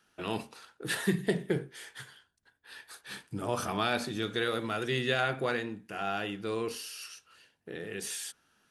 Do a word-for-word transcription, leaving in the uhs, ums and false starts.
No. No, jamás. Yo creo en Madrid ya cuarenta y dos.